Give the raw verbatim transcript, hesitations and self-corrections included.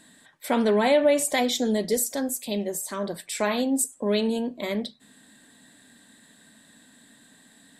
From the railway station in the distance came the sound of trains ringing and